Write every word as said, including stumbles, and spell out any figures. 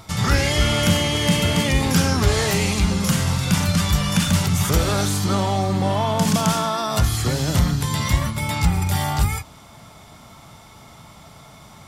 Bring the rain. First no more, my friend.